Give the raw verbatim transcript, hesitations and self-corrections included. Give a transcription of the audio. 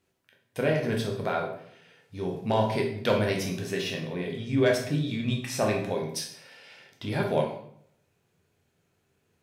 Today I'm going to talk about your market dominating position, or your U S P, unique selling point. Do you have one?